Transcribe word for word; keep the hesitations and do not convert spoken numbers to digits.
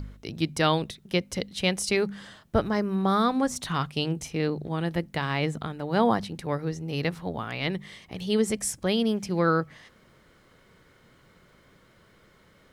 you don't get a chance to. But my mom was talking to one of the guys on the whale watching tour who's Native Hawaiian, and he was explaining to her